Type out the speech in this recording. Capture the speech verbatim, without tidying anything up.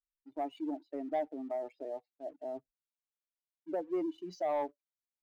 That's why she won't stay in the bathroom by herself. But, uh, but then she saw